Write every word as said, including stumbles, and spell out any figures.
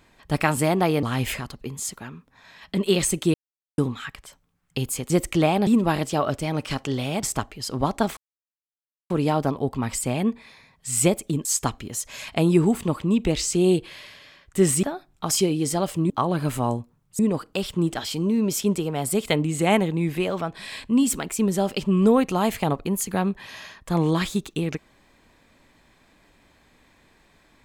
Dat kan zijn dat je live gaat op Instagram. Een eerste keer een reel maakt. et cetera. Zet kleine zien waar het jou uiteindelijk gaat leiden. Stapjes. Wat dat voor jou dan ook mag zijn, zet in stapjes. En je hoeft nog niet per se te zitten als je jezelf nu in alle geval... Nu nog echt niet. Als je nu misschien tegen mij zegt, en die zijn er nu veel van, Nies, maar ik zie mezelf echt nooit live gaan op Instagram, dan lach ik eerlijk.